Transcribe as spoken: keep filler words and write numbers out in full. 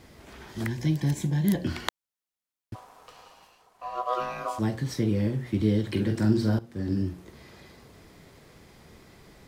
And I think that's about it. Like this video. If you did, give it a thumbs up, and